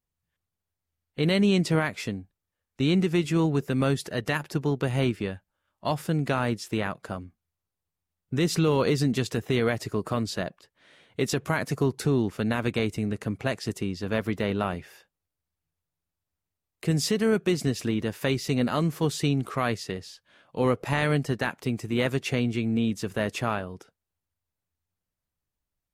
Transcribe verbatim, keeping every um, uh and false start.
In any interaction, the individual with the most adaptable behavior often guides the outcome. This law isn't just a theoretical concept, it's a practical tool for navigating the complexities of everyday life. Consider a business leader facing an unforeseen crisis or a parent adapting to the ever-changing needs of their child.